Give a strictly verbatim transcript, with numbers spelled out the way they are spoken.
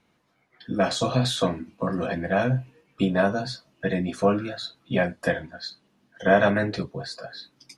Las hojas son, por lo general, pinnadas, perennifolias y alternas, raramente opuestas.